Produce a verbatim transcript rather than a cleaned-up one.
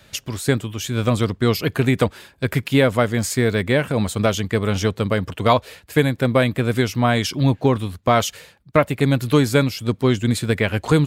dez por cento dos cidadãos europeus acreditam que Kiev vai vencer a guerra, uma sondagem que abrangeu também Portugal. Defendem também cada vez mais um acordo de paz, praticamente dois anos depois do início da guerra. Corremos